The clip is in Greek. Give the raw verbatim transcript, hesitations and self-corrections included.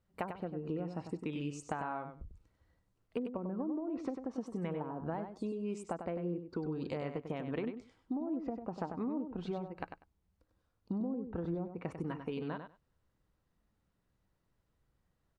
κάποια βιβλία σε αυτή τη λίστα. Λοιπόν, εγώ μόλις έφτασα στην Ελλάδα, εκεί στα τέλη του ε, Δεκέμβρη, μόλις έφτασα, μόλις προσγειώθηκα, μόλις προσγειώθηκα στην Αθήνα,